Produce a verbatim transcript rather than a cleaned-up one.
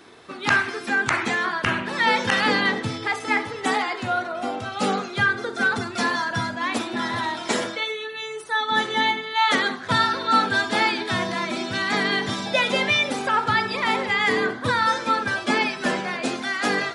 Yandı canım yarada eyle, hasretinden yoruldum. Yandı canım yarada eyle, dedimin sava gellem, kalmana değme değme. Dedimin sava gellem, kalmana değme değme.